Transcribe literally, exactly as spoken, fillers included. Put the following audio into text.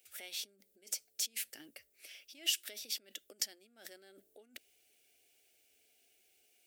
Sprechen mit Tiefgang. Hier spreche ich mit Unternehmerinnen und